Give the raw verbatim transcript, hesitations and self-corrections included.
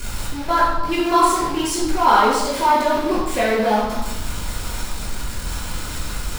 But you mustn't be surprised if I don't look very well.